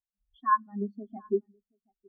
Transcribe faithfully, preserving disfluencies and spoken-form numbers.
شهروند شرکتی